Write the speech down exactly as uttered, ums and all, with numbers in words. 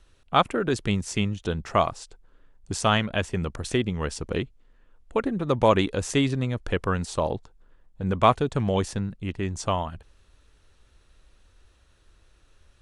After it has been singed and trussed, the same as in the preceding recipe, put into the body a seasoning of pepper and salt, and the butter to moisten it inside.